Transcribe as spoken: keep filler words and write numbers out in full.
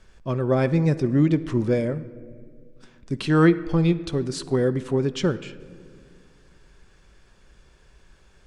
On arriving at the Rue de Prouvaire, the curate pointed toward the square before the church.